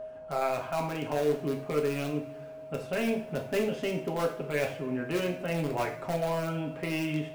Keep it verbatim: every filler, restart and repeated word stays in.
uh, how many holes we put in. The thing, the thing that seems to work the best when you're doing things like corn, peas,